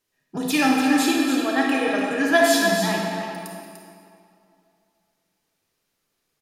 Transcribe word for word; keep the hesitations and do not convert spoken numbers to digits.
もちろん旧新聞もなければ古雑誌もない。